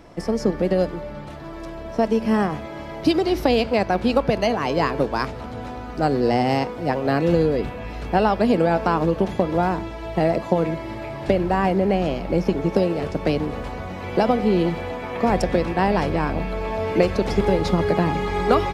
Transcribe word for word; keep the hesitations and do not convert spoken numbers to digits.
ส้นสูงไปเดินสวัสดีค่ะพี่ไม่ได้เฟกไงแต่พี่ก็เป็นได้หลายอย่างถูกปะนั่นแหละอย่างนั้นเลยแล้วเราก็เห็นแววตาของทุกๆคนว่าหลายๆคนเป็นได้แน่ๆในสิ่งที่ตัวเองอยากจะเป็นแล้วบางทีก็อาจจะเป็นได้หลายอย่างในจุดที่ตัวเองชอบก็ได้เนาะ